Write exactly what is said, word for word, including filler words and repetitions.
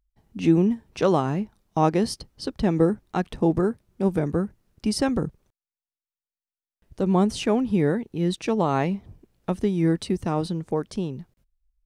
June, July, August, September, October, November, December. The month shown here is July of the year two thousand fourteen.